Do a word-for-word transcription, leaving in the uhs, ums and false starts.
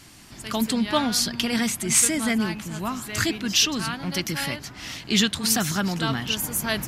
Quand on pense qu'elle est restée seize années au pouvoir, très peu de choses ont été faites. Et je trouve ça vraiment dommage.